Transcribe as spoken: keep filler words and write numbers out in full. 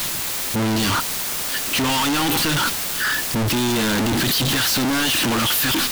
comment dire, tu orientes des, euh, des petits personnages pour leur faire